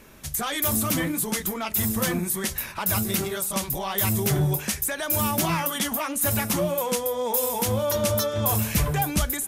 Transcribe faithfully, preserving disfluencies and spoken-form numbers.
Tying up some ends with who not keep friends with. I that me hear some boy at all. Say them want war with the wrong set of crow. Them got this